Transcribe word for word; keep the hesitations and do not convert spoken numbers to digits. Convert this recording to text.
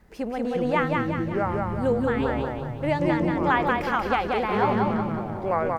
พิมพ์วันนี้หรือยังรู้ไหมเรื่องนั้นกลายเป็นข่าวใหญ่ไปแล้วกลาย